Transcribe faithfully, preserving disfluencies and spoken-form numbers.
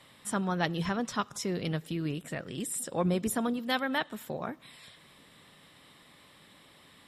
someone that you haven't talked to in a few weeks at least, or maybe someone you've never met before.